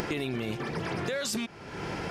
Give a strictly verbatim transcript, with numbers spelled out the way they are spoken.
kidding me. There's